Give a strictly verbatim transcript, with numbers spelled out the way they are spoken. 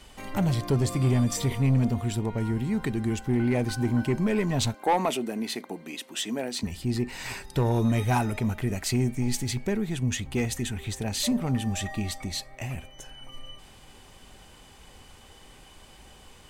Αναζητώντας την κυρία Μετστριχνίνη με τον Χρήστο Παπαγεωργίου και τον κύριο Σπυριλιάδη στην τεχνική επιμέλεια μιας ακόμα ζωντανής εκπομπής που σήμερα συνεχίζει το μεγάλο και μακρύ ταξίδι της στις υπέροχες μουσικές της Ορχήστρας Σύγχρονης Μουσικής της ΕΡΤ.